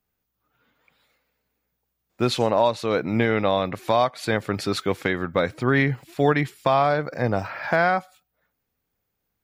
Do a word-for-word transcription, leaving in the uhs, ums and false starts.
This one also at noon on Fox. San Francisco favored by three, forty-five and a half.